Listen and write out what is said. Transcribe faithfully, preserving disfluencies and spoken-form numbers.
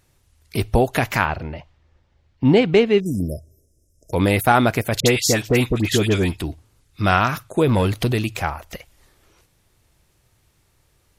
e poca carne, né beve vino, come è fama che facesse al tempo di sua gioventù, ma acque molto delicate.